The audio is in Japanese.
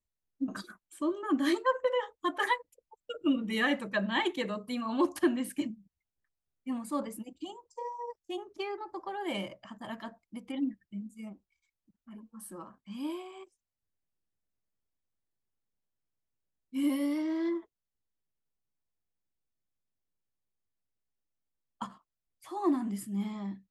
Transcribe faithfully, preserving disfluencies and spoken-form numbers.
なんかそんな大学で働いてる人との出会いとかないけどって今思ったんですけど。でもそうですね、研究、研究のところで働かれてるのが全然ありますわ。えー、えー、あ、そうなんですね。